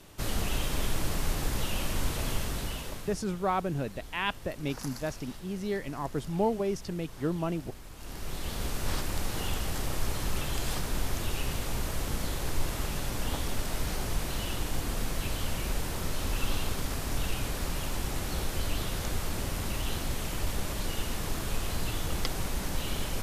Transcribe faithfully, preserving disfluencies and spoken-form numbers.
This is Robinhood, the app that makes investing easier and offers more ways to make your money work.